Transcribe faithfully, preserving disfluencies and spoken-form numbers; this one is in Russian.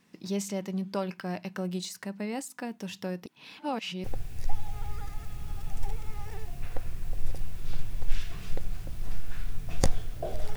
Если это не только экологическая повестка, то что это вообще?